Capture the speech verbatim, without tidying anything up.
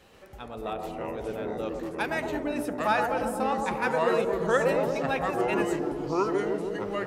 I'm a lot stronger than I look. I'm actually really surprised by the song. I haven't really heard anything like this, and it's